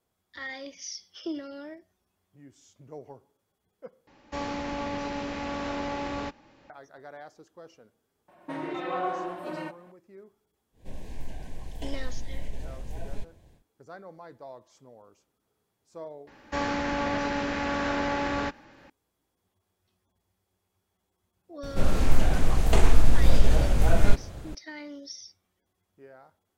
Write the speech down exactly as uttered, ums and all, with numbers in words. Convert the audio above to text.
I snore. You snore. I, I got to ask this question. Does she in the room with you? No, sir. No, she doesn't? Because I know my dog snores. So... Well, I sometimes... Yeah?